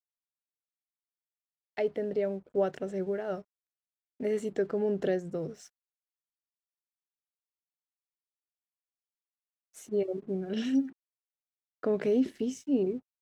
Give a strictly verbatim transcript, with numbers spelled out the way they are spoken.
Ahí tendría un cuatro asegurado. Necesito como un tres dos. Sí, al final. Como que difícil.